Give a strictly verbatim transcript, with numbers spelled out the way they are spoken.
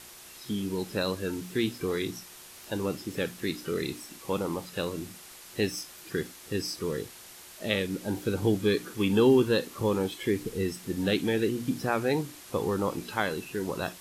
he will tell him three stories, and once he's heard three stories, Connor must tell him his truth, his story. Um, and for the whole book, we know that Connor's truth is the nightmare that he keeps having, but we're not entirely sure what that